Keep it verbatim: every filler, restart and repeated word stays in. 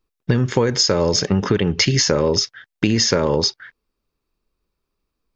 Lymphoid cells, including T cells, B cells,